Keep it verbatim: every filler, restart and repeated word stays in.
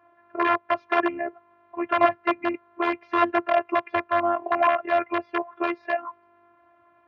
Lapas pärineb, kuid ometigi võiks öelda, et lapsed on oma järglassuhtluisse.